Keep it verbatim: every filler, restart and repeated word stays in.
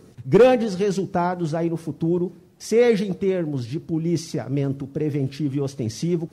grandes resultados aí no futuro, seja em termos de policiamento preventivo e ostensivo,